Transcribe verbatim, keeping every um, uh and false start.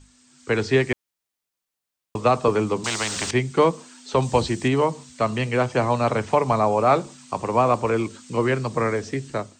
pero sí hay que los datos del dos mil veinticinco son positivos, también gracias a una reforma laboral aprobada por el gobierno progresista